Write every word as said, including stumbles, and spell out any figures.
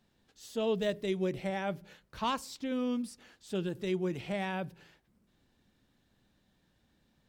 so that they would have costumes, so that they would have